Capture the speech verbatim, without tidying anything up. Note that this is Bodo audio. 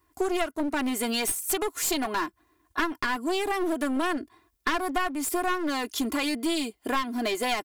कुरियार कम्पानिजों एसेबो खुसि नङा। आं आगुयै रां होदोंमोन आरो दा बिसोर आंनो खिन्थायो दि रां होनाय जायाखै।